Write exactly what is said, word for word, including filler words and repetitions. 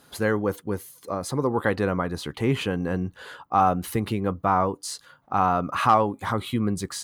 there with with uh, some of the work I did on my dissertation and um, thinking about um, how how humans ex-